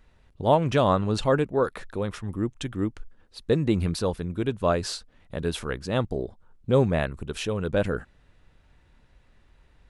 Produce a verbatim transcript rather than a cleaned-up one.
Long John was hard at work, going from group to group, spending himself in good advice, and as for example, no man could have shown a better.